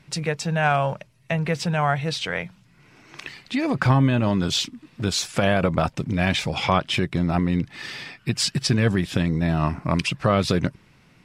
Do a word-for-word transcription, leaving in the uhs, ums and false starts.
to get to know and get to know our history. Do you have a comment on this this fad about the Nashville hot chicken? I mean, it's it's in everything now. I'm surprised they don't,